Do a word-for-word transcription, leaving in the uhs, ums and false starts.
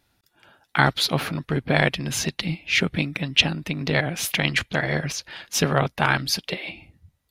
Harps often prepared in the city, shopping and chanting their strange prayers several times a day.